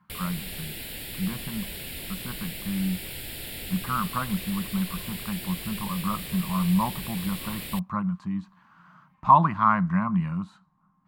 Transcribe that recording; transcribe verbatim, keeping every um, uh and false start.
pregnancy. Conditions specific to the current pregnancy which may precipitate placental abruption are multiple gestational pregnancies, polyhybramnios,